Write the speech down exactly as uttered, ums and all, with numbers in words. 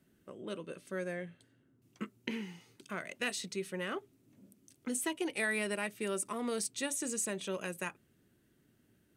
a little bit further. All right, that should do for now. The second area that I feel is almost just as essential as that